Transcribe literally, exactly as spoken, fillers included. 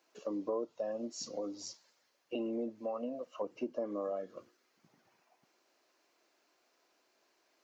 from both ends was in mid-morning for tea time arrival.